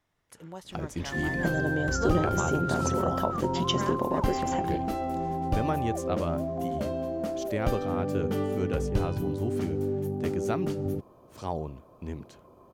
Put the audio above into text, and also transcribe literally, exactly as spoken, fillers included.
In Western North Carolina. Another male student is seen dancing on top of the teacher's table while this was happening. Wenn man jetzt aber die Sterberate für das Jahr so und so für der Gesamtfrauen nimmt,